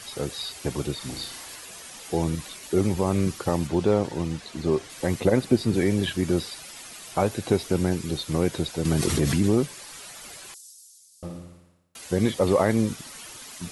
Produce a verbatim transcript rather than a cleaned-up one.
als der Buddhismus. Und irgendwann kam Buddha und so ein kleines bisschen so ähnlich wie das Alte Testament und das Neue Testament und der Bibel. Wenn ich, also ein